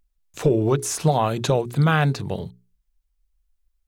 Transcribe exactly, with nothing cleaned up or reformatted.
forward slide of the mandible.